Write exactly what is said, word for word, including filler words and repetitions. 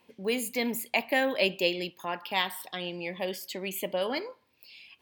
Wisdom's Echo, a daily podcast. I am your host, Teresa Bowen.